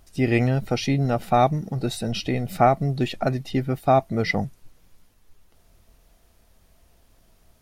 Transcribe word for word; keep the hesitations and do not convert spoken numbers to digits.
die Ringe verschiedener Farben und es entstehen Farben durch additive Farbmischung.